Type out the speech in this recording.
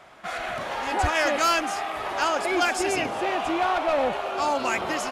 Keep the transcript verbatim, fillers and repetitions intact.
The entire guns. Alex Plexus and Santiago. Oh my, this is